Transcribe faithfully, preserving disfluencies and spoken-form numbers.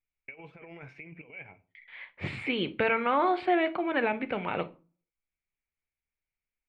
Voy a buscar una simple oveja. Sí, pero no se ve como en el ámbito malo.